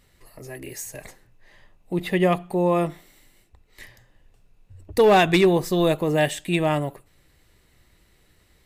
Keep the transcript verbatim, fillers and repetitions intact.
az egészet. Úgyhogy akkor további jó szórakozást kívánok